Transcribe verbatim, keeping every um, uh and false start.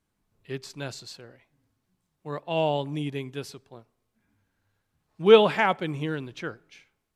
It's necessary. We're all needing discipline. Will happen here in the church.